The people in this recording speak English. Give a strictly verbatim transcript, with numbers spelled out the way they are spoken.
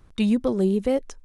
Do you believe it?